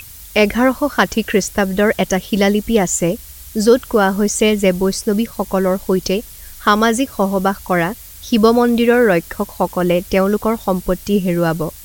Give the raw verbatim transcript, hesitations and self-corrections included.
এঘাৰশ ষাঠি খ্ৰীষ্টাব্দৰ এটা শিলালিপি আছে য'ত কোৱা হৈছে যে বৈষ্ণৱীসকলৰ সৈতে সামাজিক সহবাস কৰা শিৱ মন্দিৰৰ ৰক্ষকসকলে তেওঁলোকৰ সম্পত্তি হেৰুৱাব।